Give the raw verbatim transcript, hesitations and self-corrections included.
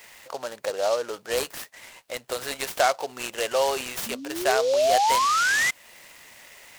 como el encargado de los breaks, entonces yo estaba con mi reloj y siempre estaba muy atento.